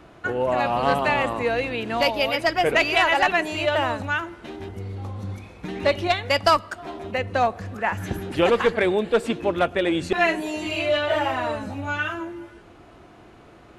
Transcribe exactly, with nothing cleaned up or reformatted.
Wow. Se me puso este vestido divino. ¿De quién es el vestido? ¿De quién es el vestido, Luzma? ¿De quién? De Toc. De Toc, gracias. Yo lo que pregunto es si por la televisión... Vestido, Luzma.